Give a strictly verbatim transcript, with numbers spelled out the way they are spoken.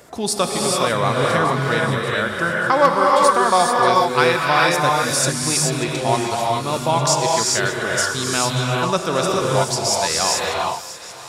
Cool stuff you can play around with here when creating your character. However, to start off with, I advise that you simply only toggle the female box if your character is female, and let the rest of the boxes stay off.